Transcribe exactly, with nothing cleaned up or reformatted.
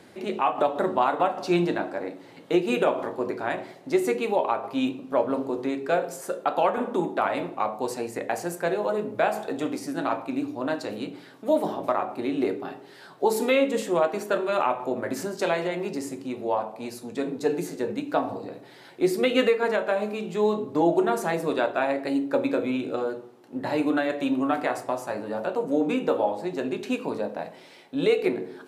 कि आप डॉक्टर बार बार चेंज ना करें, एक ही डॉक्टर को दिखाएं जिससे कि वो आपकी प्रॉब्लम को देखकर अकॉर्डिंग टू टाइम आपको सही से एसेस करे और एक बेस्ट जो डिसीजन आपके लिए होना चाहिए वो वहां पर आपके लिए ले पाए। उसमें जो शुरुआती स्तर में आपको मेडिसिन चलाई जाएंगी जिससे कि वो आपकी सूजन जल्दी से जल्दी कम हो जाए। इसमें यह देखा जाता है कि जो दोगुना साइज हो जाता है, कहीं कभी कभी ढाई गुना या तीन गुना के आसपास साइज हो जाता है, तो वो भी दवाओं से जल्दी ठीक हो जाता है। लेकिन